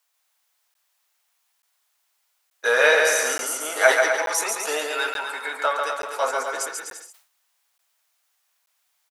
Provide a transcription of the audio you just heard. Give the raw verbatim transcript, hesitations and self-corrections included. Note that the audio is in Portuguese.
É, sim, sim. Aí depois você entende, né? Porque ele tava tentando fazer as besteiras.